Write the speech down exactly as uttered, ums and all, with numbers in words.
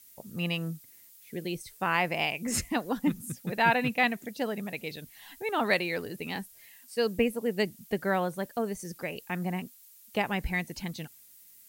meaning she released five eggs at once without any kind of fertility medication. I mean, already you're losing us. So basically the, the girl is like, oh, this is great. I'm going to get my parents' attention.